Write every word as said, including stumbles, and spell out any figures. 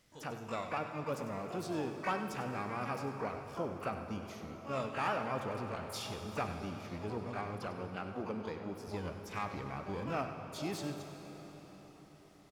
才知道班那个什么，就是班禅喇嘛，它是管后藏地区，那达赖喇嘛主要是管前藏地区，就是我们刚刚讲的南部跟北部之间的差别嘛，对不对？那其实。